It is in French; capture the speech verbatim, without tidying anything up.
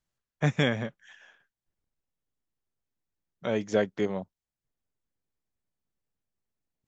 Ouais, exactement.